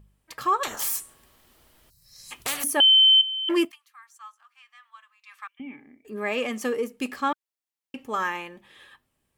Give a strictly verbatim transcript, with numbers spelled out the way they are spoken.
cause. And so we think to ourselves, okay, then what do we do from there? Right? And so it becomes a pipeline